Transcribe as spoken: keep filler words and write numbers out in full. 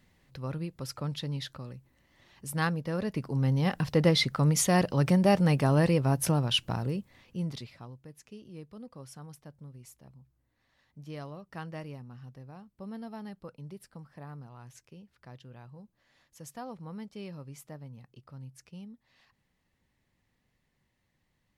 tvorby po skončení školy. Známy teoretik umenia a vtedajší komisár legendárnej galérie Václava Špály, Jindřich Chalupecký, jej ponúkol samostatnú výstavu. Dielo Kandaria Mahadeva, pomenované po indickom chráme lásky v Kadžurahu, sa stalo v momente jeho vystavenia ikonickým